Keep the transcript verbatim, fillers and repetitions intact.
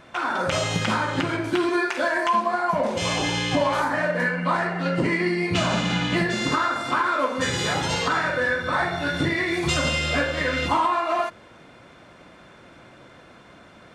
I, I couldn't do this thing on my own, so I had to invite the king inside of me. I had to invite the king and be a part of